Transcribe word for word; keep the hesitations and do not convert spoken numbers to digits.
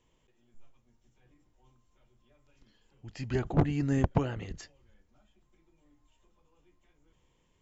у тебя куриная память